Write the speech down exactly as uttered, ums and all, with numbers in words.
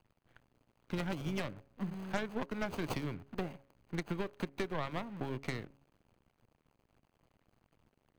그냥 한 이 년 음. 할부가 끝났어요 지금. 네. 근데 그것 그때도 아마 뭐 이렇게